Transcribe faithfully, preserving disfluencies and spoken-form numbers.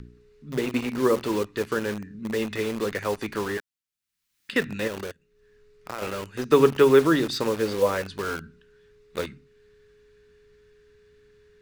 maybe he grew up to look different and maintained like a healthy career. Kid nailed it. I don't know. His the delivery of some of his lines were like